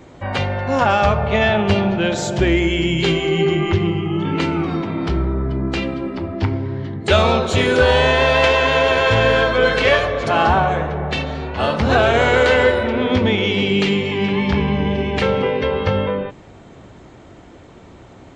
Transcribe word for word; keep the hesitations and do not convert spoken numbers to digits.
How can this be? Don't you ever get tired of hurting me?